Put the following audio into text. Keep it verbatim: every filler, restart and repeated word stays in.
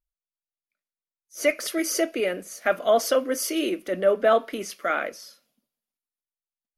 Six recipients have also received a Nobel Peace Prize.